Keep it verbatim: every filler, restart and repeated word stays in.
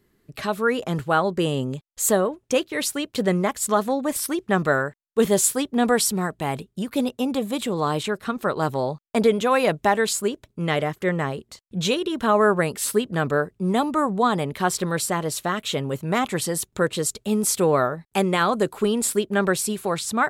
recovery, and well-being. So, take your sleep to the next level with Sleep Number. With a Sleep Number smart bed, you can individualize your comfort level and enjoy a better sleep night after night. J D Power ranks Sleep Number number one in customer satisfaction with mattresses purchased in-store. And now the Queen Sleep Number C four Smart